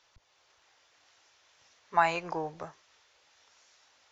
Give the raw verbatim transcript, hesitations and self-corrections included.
мои губы